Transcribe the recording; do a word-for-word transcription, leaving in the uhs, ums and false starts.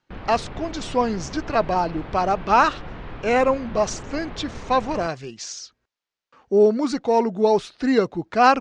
As condições de trabalho para Bach eram bastante favoráveis. O musicólogo austríaco Karl